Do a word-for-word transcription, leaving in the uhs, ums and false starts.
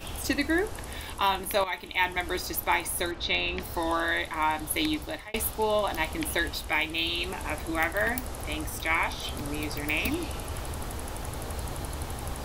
to the group. Um, so I can add members just by searching for, um, say, Euclid High School, and I can search by name of whoever. Thanks, Josh. Let me use your name.